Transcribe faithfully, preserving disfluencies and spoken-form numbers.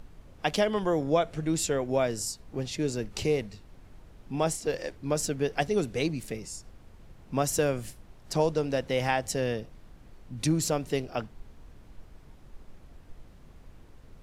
I can't remember what producer it was when she was a kid. Must have, must have been, I think it was Babyface. Must have told them that they had to do something, a